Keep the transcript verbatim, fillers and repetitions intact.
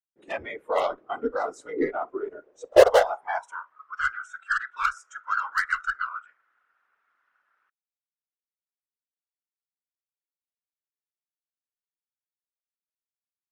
Chem A Frog underground swing gate operator, supported by LiftMaster with our new Security Plus two point oh radio technology.